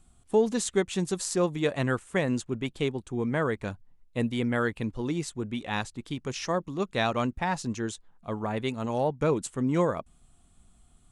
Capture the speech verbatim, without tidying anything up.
Full descriptions of Sylvia and her friends would be cabled to America, and the American police would be asked to keep a sharp lookout on passengers arriving on all boats from Europe.